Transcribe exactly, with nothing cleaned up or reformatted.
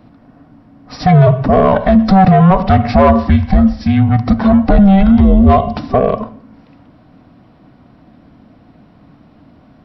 Singapore at the rim of the trophy can see with the company looked for.